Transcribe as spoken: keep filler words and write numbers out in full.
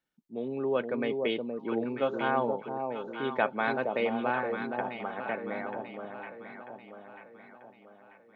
มุ้งลวดก็ไม่ปิดยุงก็เข้าพี่กลับมาก็เต็มบ้านกัดหมากัดแมว